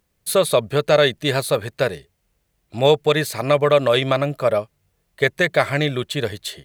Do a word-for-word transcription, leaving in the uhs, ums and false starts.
ମଣିଷ ସଭ୍ୟତାର ଇତିହାସ ଭିତରେ, ମୋ ପରି ସାନବଡ଼ ନଈମାନଙ୍କର, କେତେ କାହାଣୀ ଲୁଚି ରହିଛି ।